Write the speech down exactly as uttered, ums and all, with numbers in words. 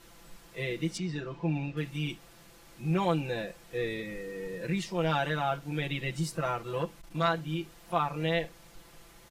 eh, decisero comunque di non eh, risuonare l'album e riregistrarlo, ma di farne